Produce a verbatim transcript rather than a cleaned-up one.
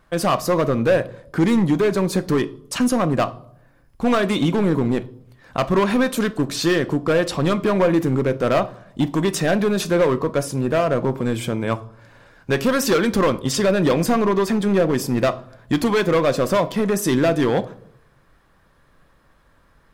에서 앞서가던데 그린 뉴딜 정책 도입 찬성합니다. 콩아이디 이공일공님, 앞으로 해외 출입국 시 국가의 전염병 관리 등급에 따라 입국이 제한되는 시대가 올 것 같습니다. 라고 보내주셨네요. 네, 케이비에스 열린 토론, 이 시간은 영상으로도 생중계하고 있습니다. 유튜브에 들어가셔서 케이비에스 일 라디오